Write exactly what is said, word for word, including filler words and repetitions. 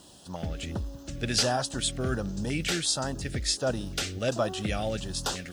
cosmology. The disaster spurred a major scientific study led by geologist Andrew